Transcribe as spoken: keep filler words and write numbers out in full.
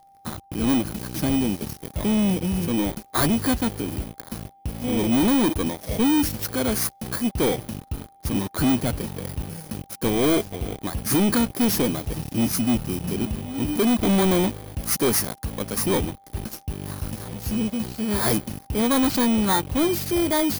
世の中たくさんいるんですけど、えー、そのあり方というか、えー、その物事の本質からしっかりとその組み立てて人を、まあ、人格形成まで導いていける本当に本物の指導者と私は思っています。楽しみです。はい。山野さんには今週来週